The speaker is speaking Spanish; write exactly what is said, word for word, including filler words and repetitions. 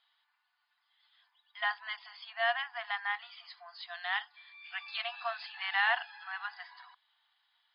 Las necesidades del análisis funcional requieren considerar nuevas estructuras.